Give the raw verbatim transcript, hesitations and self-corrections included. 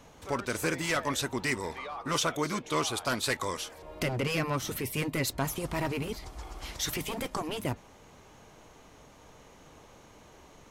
Por tercer día consecutivo, los acueductos están secos. ¿Tendríamos suficiente espacio para vivir? ¿Suficiente comida